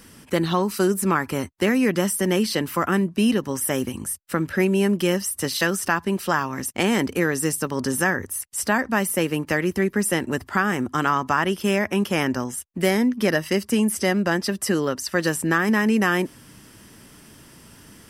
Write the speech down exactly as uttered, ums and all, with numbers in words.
Then Whole Foods Market. They're your destination for unbeatable savings. From premium gifts to show-stopping flowers and irresistible desserts. Start by saving thirty-three percent with Prime on all body care and candles. Then get a fifteen stem bunch of tulips for just nine ninety-nine.